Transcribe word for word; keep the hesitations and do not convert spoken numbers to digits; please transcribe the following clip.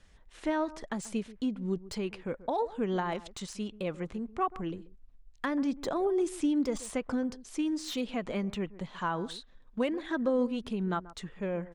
felt as if it would take her all her life to see everything properly. And it only seemed a second since she had entered the house when Habogi came up to her